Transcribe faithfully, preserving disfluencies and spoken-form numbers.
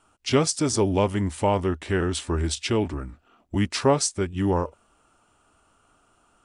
Just as a loving father cares for his children, we trust that you are